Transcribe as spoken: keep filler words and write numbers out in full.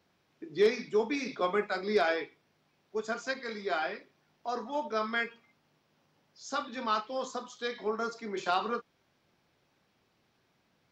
ये जो भी गवर्नमेंट अगली आए, कुछ अरसे के लिए आए, और वो गवर्नमेंट सब जमातों, सब स्टेक होल्डर्स की मशावरत